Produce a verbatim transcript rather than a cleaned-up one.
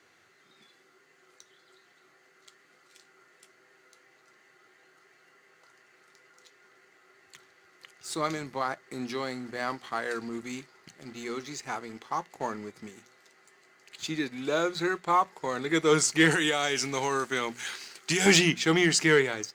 So I'm in enjoying Vampire movie, and Dioge's having popcorn with me. She just loves her popcorn. Look at those scary eyes in the horror film. Dioge, show me your scary eyes.